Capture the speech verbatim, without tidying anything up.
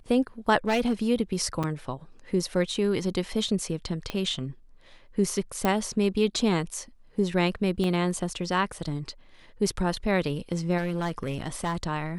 Think, what right have you to be scornful, whose virtue is a deficiency of temptation, whose success may be a chance, whose rank may be an ancestor's accident, whose prosperity is very likely a satire?